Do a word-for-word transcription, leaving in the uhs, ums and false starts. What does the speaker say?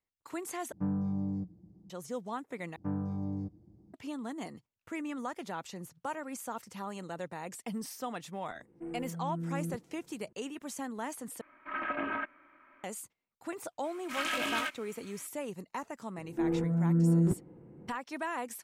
Quince has you'll want for your European linen, premium luggage options, buttery soft Italian leather bags, and so much more. And is all priced at fifty to eighty percent less than... Quince only works with factories that use safe and ethical manufacturing practices. Pack your bags